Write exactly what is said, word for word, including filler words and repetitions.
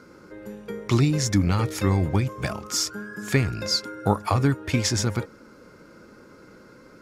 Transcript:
Please do not throw weight belts, fins, or other pieces of equipment